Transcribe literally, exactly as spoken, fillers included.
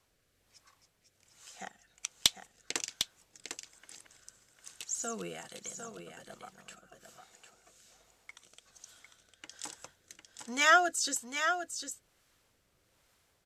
cat, cat. So we added in so we added a lot to it. Now it's just now it's just